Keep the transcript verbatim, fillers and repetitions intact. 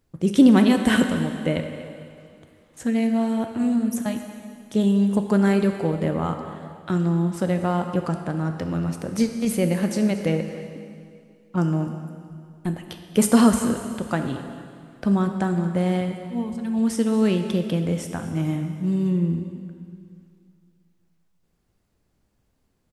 雪に間に合ったと思って、それが、うん、最近国内旅行では、あの、それが良かったなって思いました。人生で初めて、あの、なんだっけ、ゲストハウスとかに泊まったので、そうそれも面白い経験でしたね。うん。